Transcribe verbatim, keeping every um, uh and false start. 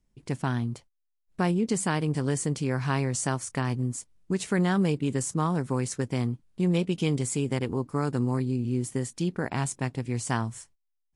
Defined. By you deciding to listen to your higher self's guidance, which for now may be the smaller voice within, you may begin to see that it will grow the more you use this deeper aspect of yourself.